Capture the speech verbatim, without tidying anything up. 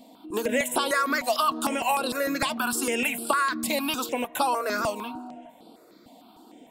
Nigga, next time y'all make an upcoming artist, nigga, I better see at least five, ten niggas from the car on that hoe, nigga.